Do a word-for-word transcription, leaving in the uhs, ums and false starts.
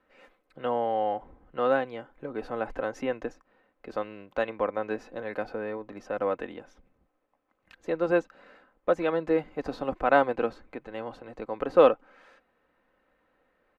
no, no daña lo que son las transientes, que son tan importantes en el caso de utilizar baterías. ¿Sí? Entonces, básicamente estos son los parámetros que tenemos en este compresor.